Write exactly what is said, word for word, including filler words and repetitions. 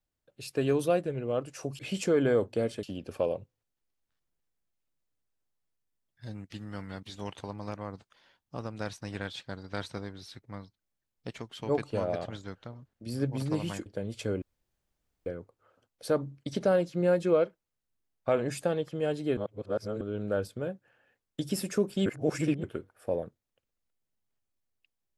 İşte Yavuz Aydemir vardı. Çok hiç öyle yok. Gerçek iyiydi falan. Yani bilmiyorum ya, bizde ortalamalar vardı. Adam dersine girer çıkardı. Derste de bizi sıkmazdı. E çok Yok sohbet ya. muhabbetimiz de yoktu ama Bizde bizde hiç ortalamaydı. yani hiç öyle yok. Mesela iki tane kimyacı var. Pardon, üç tane kimyacı geldi benim dersime. İkisi çok iyi, boş biri kötü falan.